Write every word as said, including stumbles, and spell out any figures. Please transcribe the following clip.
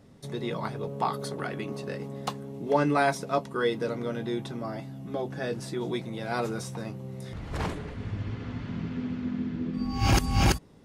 Video, I have a box arriving today. One last upgrade that I'm going to do to my moped and see what we can get out of this thing.